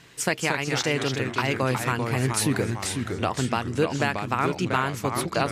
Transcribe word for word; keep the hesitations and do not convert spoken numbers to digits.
Verkehr eingestellt und im Allgäu fahren keine Züge. Und auch in Baden-Württemberg warnt die Bahn vor Zug